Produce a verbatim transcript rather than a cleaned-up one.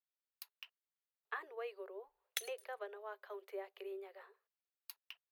Anne Waigũrũ nĩ ngavana wa kaũntĩ ya Kirinyaga.